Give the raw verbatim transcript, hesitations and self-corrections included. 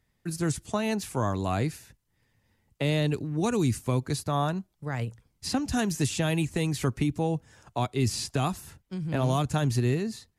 There's plans for our life, and what are we focused on? Right. Sometimes the shiny things for people are, is stuff, mm-hmm. and a lot of times it is.